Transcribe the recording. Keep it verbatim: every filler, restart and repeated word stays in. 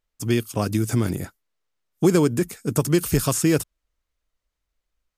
تطبيق راديو ثمانية. وإذا ودك التطبيق فيه خاصية